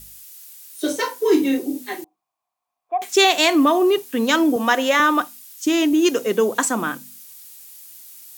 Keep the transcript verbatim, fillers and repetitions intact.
So sappoyde upan. Kecce en mawnittu ñalngu Mariama ceeniiɗo e dow asaman.